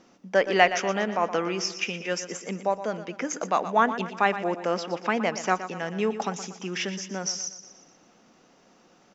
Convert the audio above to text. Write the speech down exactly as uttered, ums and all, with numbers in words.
the electrolyte boundaries changes is important because about one in five voters will find themselves in a new constitutional.